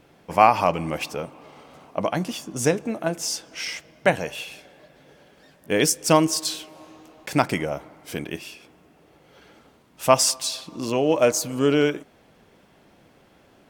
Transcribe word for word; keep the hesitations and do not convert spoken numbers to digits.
wahrhaben möchte, aber eigentlich selten als sperrig. Er ist sonst knackiger, finde ich. Fast so, als würde